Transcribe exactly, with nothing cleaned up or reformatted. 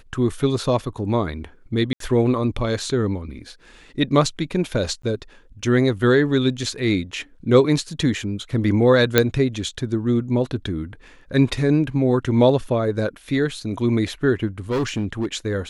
to a philosophical mind may be thrown on pious ceremonies, it must be confessed that, during a very religious age, no institutions can be more advantageous to the rude multitude, and tend more to mollify that fierce and gloomy spirit of devotion to which they are